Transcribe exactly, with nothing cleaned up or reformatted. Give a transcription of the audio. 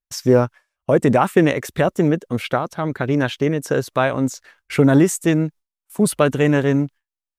dass wir heute dafür eine Expertin mit am Start haben. Carina Stenitzer ist bei uns, Journalistin, Fußballtrainerin,